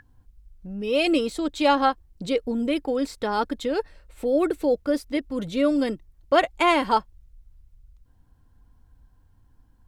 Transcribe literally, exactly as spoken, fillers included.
में नेईं सोचेआ हा जे उं'दे कोल स्टाक च फोर्ड फोकस दे पुर्जे होङन पर है हा।